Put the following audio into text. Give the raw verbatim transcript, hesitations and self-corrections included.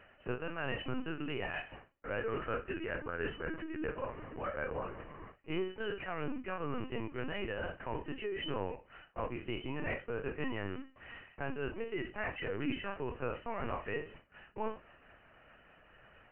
So the management of Liat, right, also Iliad management to live on what I want. Is the current government in Grenada constitutional? I'll be seeking an expert opinion. And as Missus Thatcher reshuffles her foreign office, well,